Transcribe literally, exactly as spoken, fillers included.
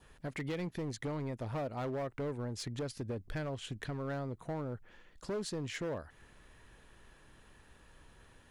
After getting things going at the hut, I walked over and suggested that Pennell should come around the corner close inshore.